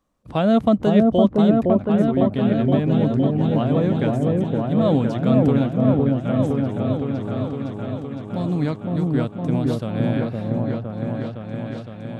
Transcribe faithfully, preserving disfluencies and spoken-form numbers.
ファイナルファンタジーじゅうよんとかそういう系の エムエムオー とか前はよくやってたんですけど、今はもう時間取れなくてもうやってないんですけど、まあでもよくやってましたね。